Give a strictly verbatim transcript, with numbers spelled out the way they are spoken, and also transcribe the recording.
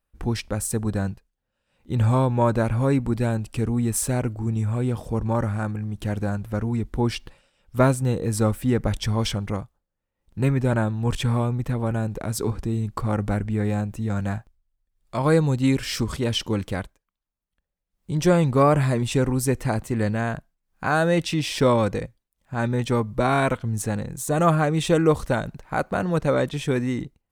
پشت بسته بودند. اینها مادرهایی بودند که روی سر گونی‌های خرما را حمل می‌کردند و روی پشت وزن اضافی بچه‌هاشان را. نمی‌دانم مرچه‌ها می‌توانند از عهده این کار بر بیایند یا نه. آقای مدیر شوخیش گل کرد. اینجا انگار همیشه روز تعطیل نه؟ همه چی شاده. همه جا برق میزنه. زنا همیشه لختند. حتما متوجه شدی؟